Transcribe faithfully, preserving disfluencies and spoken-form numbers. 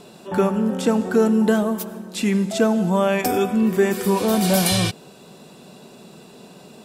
Câm trong cơn đau, chìm trong hoài ức về thuở nào.